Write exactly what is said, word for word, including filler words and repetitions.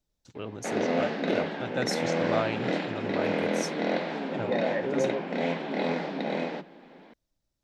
illnesses, but, you know, that that's just the mind, you know, the mind gets, you know, Yeah, it it doesn't really